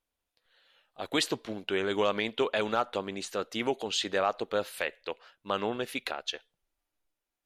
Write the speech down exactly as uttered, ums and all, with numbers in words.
A questo punto il regolamento è un atto amministrativo considerato perfetto, ma non efficace.